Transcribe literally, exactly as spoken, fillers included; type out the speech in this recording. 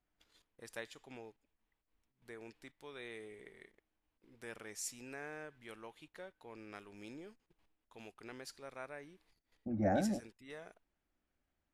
Está hecho como de un tipo de, de resina biológica con aluminio, como que una mezcla rara ahí, y se Ya, sentía